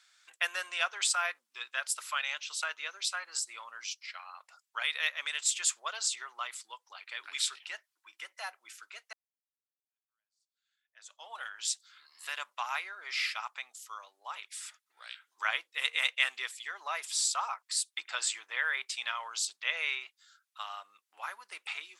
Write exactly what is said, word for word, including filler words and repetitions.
And then the other side, that's the financial side. The other side is the owner's job, right? I, I mean, it's just, what does your life look like? I, we forget, we get that, we forget that as owners, that a buyer is shopping for a life. Right. Right. And if your life sucks because you're there eighteen hours a day, um, why would they pay you